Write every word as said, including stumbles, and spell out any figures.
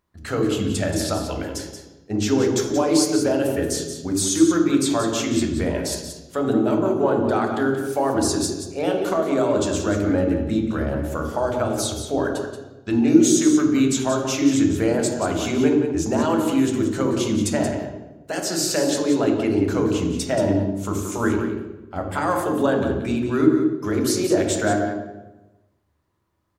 CoQ ten supplement. Enjoy twice the benefits with SuperBeets Heart Chews Advanced from the number one doctor, pharmacist, and cardiologist recommended beet brand for heart health support. The new SuperBeets Heart Chews Advanced by Human is now infused with CoQ ten. That's essentially like getting CoQ ten for free. Our powerful blend of beetroot, grapeseed extract,